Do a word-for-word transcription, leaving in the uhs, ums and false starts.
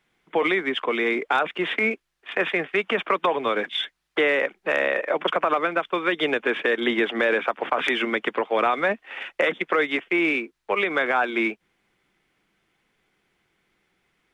πολύ δύσκολη άσκηση σε συνθήκες πρωτόγνωρες. Και ε, όπως καταλαβαίνετε, αυτό δεν γίνεται σε λίγες μέρες, αποφασίζουμε και προχωράμε. Έχει προηγηθεί πολύ μεγάλη